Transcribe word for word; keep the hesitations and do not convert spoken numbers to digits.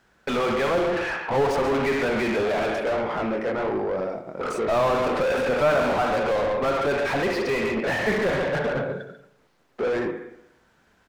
اللي هو الجمل هو صبور جدا جدا يعني. فاهم محنك انا واخسر. اه انت انت فعلا محنك. اه ما تتحنكش تاني. طيب